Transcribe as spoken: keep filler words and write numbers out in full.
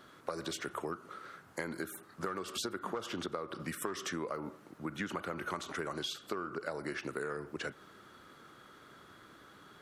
by the district court. And if there are no specific questions about the first two, I w- would use my time to concentrate on his third allegation of error, which had